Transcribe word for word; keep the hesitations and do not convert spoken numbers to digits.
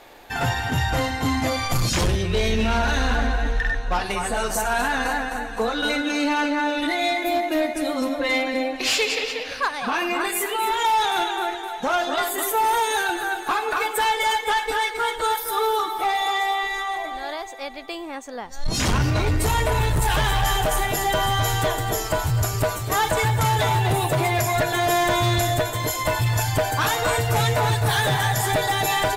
पाले संसार कोल बिहार हमने बेचुपे भांगस मोर धोलस सोम हमके चले थके को तो सूखे नरेश एडिटिंग हसला हम चले चारा छैला आज तोरे मुखे बोला हम चले चारा छैला